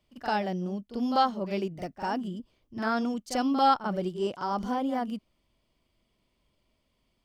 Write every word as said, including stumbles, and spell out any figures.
ಕಾಳನ್ನು ತುಂಬಾ ಹೊಗಳಿದ್ದಕ್ಕಾಗಿ ನಾನು ಚಂಬಾ ಅವರಿಗೆ ಆಭಾರಿಯಾಗಿ